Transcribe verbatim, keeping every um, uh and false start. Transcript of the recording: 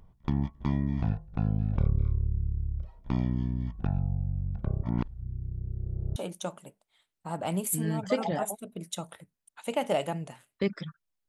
الشوكليت، فهبقى نفسي ان انا امم اجرب فكرة باستا بالشوكليت. على فكره هتبقى جامده. فكرة